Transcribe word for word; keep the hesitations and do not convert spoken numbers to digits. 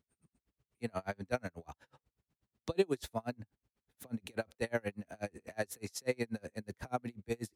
you know, I haven't done it in a while. But it was fun, fun to get up there. And uh, as they say in the in the comedy biz,